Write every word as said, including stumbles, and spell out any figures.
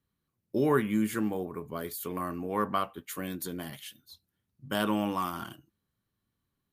or use your mobile device to learn more about the trends and actions. Bet online.